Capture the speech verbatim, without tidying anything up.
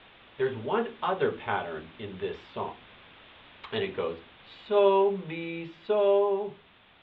There's one other pattern in this song, and it goes so, mi, so,